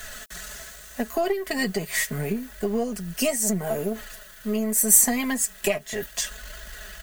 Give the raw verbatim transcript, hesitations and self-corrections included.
According to the dictionary, the word gizmo means the same as gadget.